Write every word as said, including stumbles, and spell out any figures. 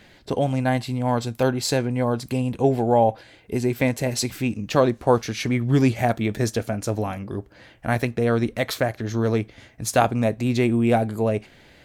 to only nineteen yards and thirty-seven yards gained overall is a fantastic feat, and Charlie Partridge should be really happy of his defensive line group, and I think they are the X factors really in stopping that D J Uiagalelei